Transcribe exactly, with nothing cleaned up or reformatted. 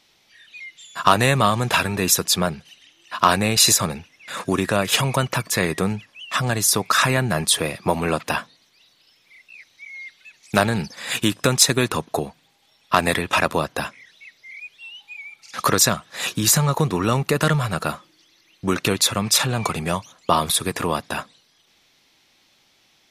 아내의 마음은 다른 데 있었지만 아내의 시선은 우리가 현관 탁자에 둔 항아리 속 하얀 난초에 머물렀다. 나는 읽던 책을 덮고 아내를 바라보았다. 그러자 이상하고 놀라운 깨달음 하나가 물결처럼 찰랑거리며 마음속에 들어왔다.